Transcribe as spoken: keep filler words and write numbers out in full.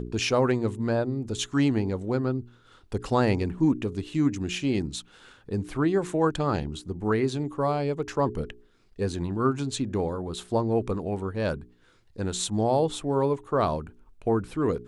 The shouting of men, the screaming of women, the clang and hoot of the huge machines, and three or four times the brazen cry of a trumpet as an emergency door was flung open overhead, and a small swirl of crowd poured through it